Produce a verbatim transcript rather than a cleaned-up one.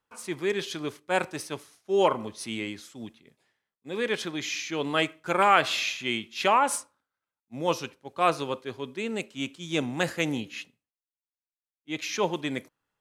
вирішили впертися в форму цієї суті. Вони вирішили, що найкращий час можуть показувати годинники, які є механічні. Якщо годинник